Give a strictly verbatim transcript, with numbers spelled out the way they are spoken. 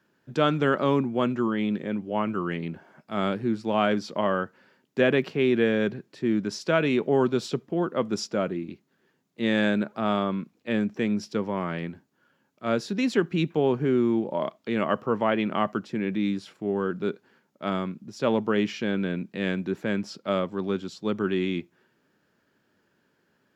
done their own wondering and wandering, uh, whose lives are dedicated to the study or the support of the study in um, in things divine. Uh, so these are people who are, you know, are providing opportunities for the um, the celebration and, and defense of religious liberty.